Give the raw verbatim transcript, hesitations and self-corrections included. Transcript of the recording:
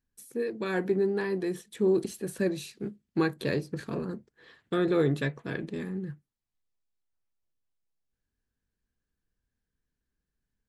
Barbie'nin neredeyse çoğu işte sarışın, makyajlı falan. Öyle oyuncaklardı yani.